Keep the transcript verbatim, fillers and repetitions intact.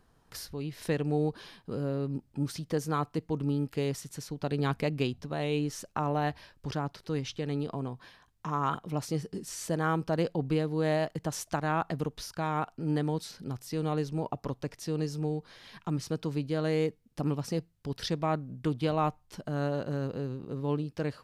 svoji firmu, musíte znát ty podmínky, sice jsou tady nějaké gateways, ale pořád to ještě není ono. A vlastně se nám tady objevuje ta stará evropská nemoc nacionalismu a protekcionismu a my jsme to viděli, tam vlastně potřeba dodělat eh, eh, volný trh,